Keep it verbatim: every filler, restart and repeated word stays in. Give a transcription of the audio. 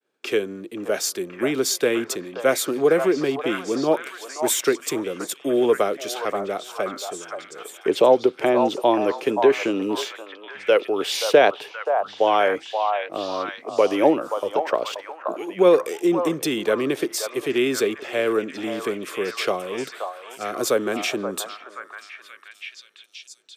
can invest in real estate, in investment, whatever it may be. We're not restricting them. It's all about just having that fence around it. It all depends on the conditions that were set by uh, by the owner of the trust. Well, in, indeed. I mean, if it's if it is a parent leaving for a child, uh, as I mentioned